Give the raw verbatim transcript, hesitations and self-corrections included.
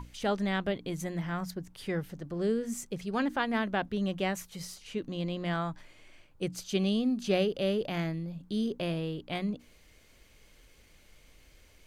Sheldon Abbott is in the house with Cure for the Blues. If you want to find out about being a guest, just shoot me an email. It's Janine, J A N E A N E.